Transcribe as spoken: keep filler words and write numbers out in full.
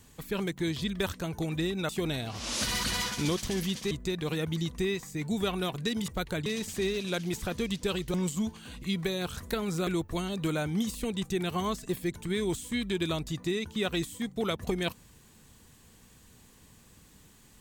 affirme que Gilbert Kankondé n'est actionnaire. Notre invité de réhabiliter, c'est gouverneur d'Émis-Pacalier, c'est l'administrateur du territoire Nzou, Hubert Kanzal, au point de la mission d'itinérance effectuée au sud de l'entité qui a reçu pour la première fois